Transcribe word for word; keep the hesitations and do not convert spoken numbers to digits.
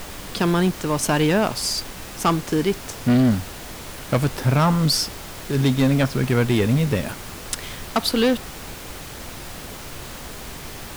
kan man inte vara seriös samtidigt. Mm. Ja, för trams, det ligger en ganska mycket värdering i det. Absolut.